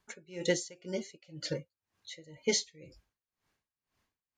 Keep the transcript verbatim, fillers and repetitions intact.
contributed significantly to the history.